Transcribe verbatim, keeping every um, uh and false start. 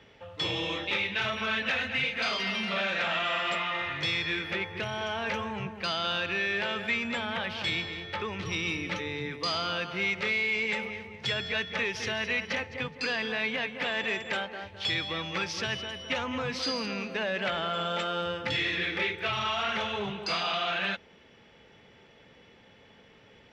कोटि नमन दिगंबरा, निर्विकारों कार अविनाशी तुम्ही देवाधिदेव, जगत सर्जक प्रलय करता शिवम सत्यम सुंदरा। निर्विकारों कार